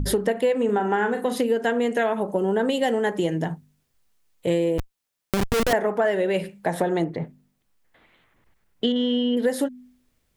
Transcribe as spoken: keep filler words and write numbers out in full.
resulta que mi mamá me consiguió también trabajo con una amiga en una tienda, eh, tienda de ropa de bebés, casualmente. Y resulta